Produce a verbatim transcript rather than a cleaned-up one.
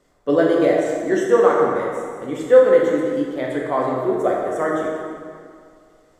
But let me guess, you're still not convinced, and you're still going to choose to eat cancer-causing foods like this, aren't you?